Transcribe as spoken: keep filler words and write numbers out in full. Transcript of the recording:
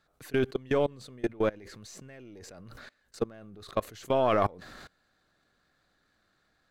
Förutom Jon som ju då är liksom snällisen som ändå ska försvara honom.